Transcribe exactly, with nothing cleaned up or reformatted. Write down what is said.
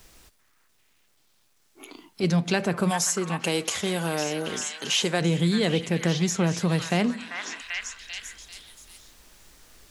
Et donc là, tu as commencé donc, à écrire euh, chez Valérie avec ta vue sur la Tour Eiffel.